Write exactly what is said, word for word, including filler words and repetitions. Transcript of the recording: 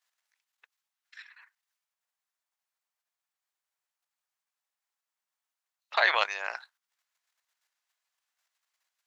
Hayvan ya.